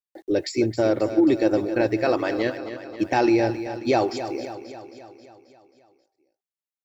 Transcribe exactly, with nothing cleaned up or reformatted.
l'extinta República Democràtica Alemanya, Itàlia i Àustria.